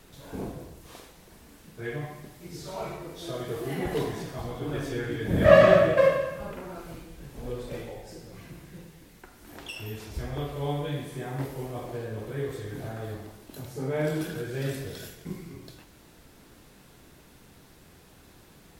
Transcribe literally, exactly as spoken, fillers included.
Prego? Il solito. Il solito pubblico che si fa molto piacere rivedere. Lo skybox. E se siamo d'accordo iniziamo con l'appello. Prego, segretario. Pastorelli. Presente.